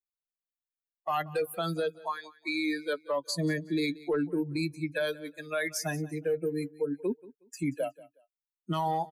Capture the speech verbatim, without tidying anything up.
path difference at point P is approximately equal to d theta, as we can write sin theta to be equal to theta. Now